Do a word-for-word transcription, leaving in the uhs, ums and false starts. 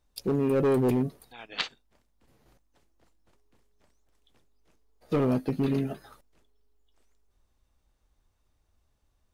Seni nereye vereyim? Neredesin? Dur bekle geleyim ben.